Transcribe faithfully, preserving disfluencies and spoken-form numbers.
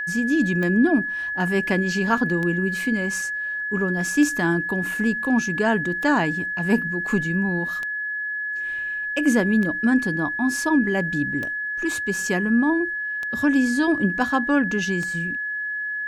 Zidi du même nom, avec Annie Girardot et Louis de Funès, où l'on assiste à un conflit conjugal de taille, avec beaucoup d'humour. Examinons maintenant ensemble la Bible. Plus spécialement, relisons une parabole de Jésus.